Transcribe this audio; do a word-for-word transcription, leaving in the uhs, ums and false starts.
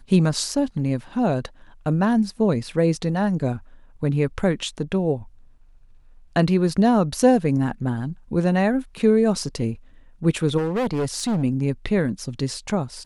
He must certainly have heard a man's voice raised in anger when he approached the door, and he was now observing that man with an air of curiosity which was already assuming the appearance of distrust.